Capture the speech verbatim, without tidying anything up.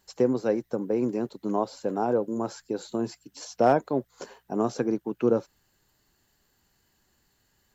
temos aí também dentro do nosso cenário algumas questões que destacam a nossa agricultura